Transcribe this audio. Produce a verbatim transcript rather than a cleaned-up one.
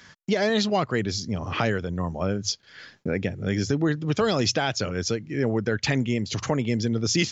Yeah, and his walk rate is, you know, higher than normal. It's again, like we're we're throwing all these stats out. It's like, you know, they're ten games or twenty games into the season.